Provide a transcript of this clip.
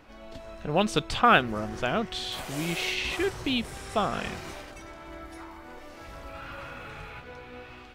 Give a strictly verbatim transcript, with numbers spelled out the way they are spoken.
And once the time runs out, we should be fine.